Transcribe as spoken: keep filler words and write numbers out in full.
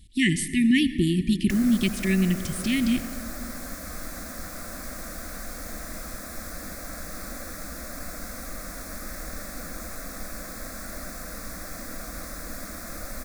Yes, there might be if he could only get strong enough to stand it.